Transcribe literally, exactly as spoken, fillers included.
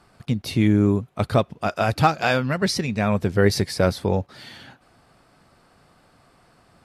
talking to a couple. I, I talk. I remember sitting down with a very successful